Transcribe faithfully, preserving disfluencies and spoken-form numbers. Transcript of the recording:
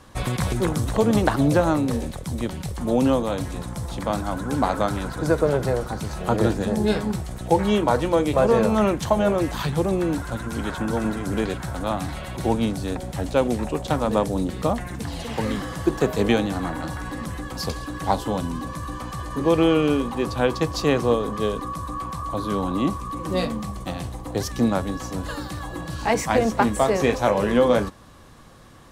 서른이 낭장한 그게 모녀가 이제 집안하고 마당에서 그 사건을 제가 갔었어요. 아 그러세요? 네. 네. 거기 마지막에 맞아요. 혈흔을 처음에는 다 혈흔 가지고 이게 증거물이 의뢰됐다가 거기 이제 발자국을 쫓아가다 보니까 거기 끝에 대변이 하나가 있었어요. 과수원인데 그거를 이제 잘 채취해서 이제 과수요원이 네. 네, 베스킨라빈스 아이스크림, 아이스크림 박스. 박스에 잘 얼려가지고